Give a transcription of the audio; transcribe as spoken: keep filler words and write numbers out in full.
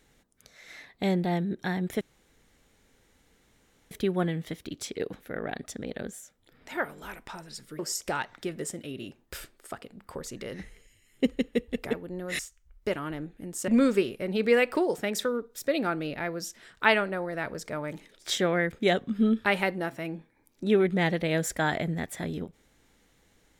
And I'm I'm fifty-one and fifty-two for Rotten Tomatoes. There are a lot of positives. Oh, Scott, give this an eighty. Pff, fucking, of course he did. Guy wouldn't know it's spit on him and said movie, and he'd be like, cool, thanks for spitting on me. I was, I don't know where that was going. Sure, yep. Mm-hmm. I had nothing. You were mad at A O. Scott, and that's how you